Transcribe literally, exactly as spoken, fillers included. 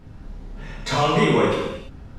场地问题，